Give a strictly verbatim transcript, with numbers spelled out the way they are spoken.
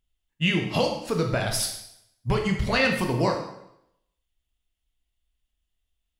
You hope for the best, but you plan for the worst.